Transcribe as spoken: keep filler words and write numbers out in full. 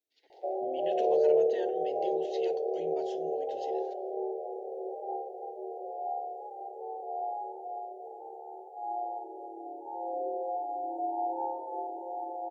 Minutu bakar batean mendi guztiak oin batzuk mugitu ziren.